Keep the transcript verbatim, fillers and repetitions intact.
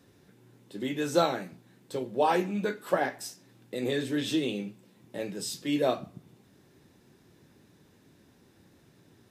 to be designed to widen the cracks in his regime and to speed up